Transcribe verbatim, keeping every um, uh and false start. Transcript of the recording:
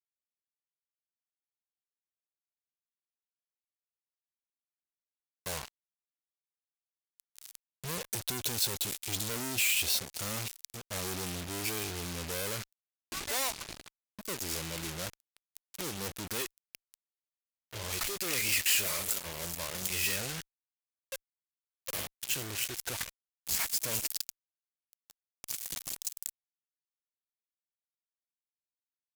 E tu tenszott, hogy ügyvel is, ah, ah, vedem duže i vedem dole. O! To ti zamaliva. Vedno tutaj. O, i tutaj jakiś krzak. O, bangi zieleń. Czemu wszystko stąd?